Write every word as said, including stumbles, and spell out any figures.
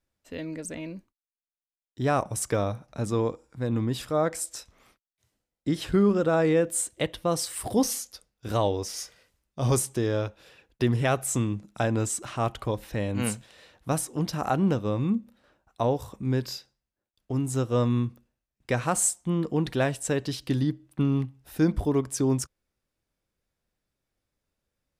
Film gesehen? Ja, Oscar, also wenn du mich fragst, ich höre da jetzt etwas Frust raus aus der, dem Herzen eines Hardcore-Fans, mhm. was unter anderem auch mit unserem gehassten und gleichzeitig geliebten Filmproduktions-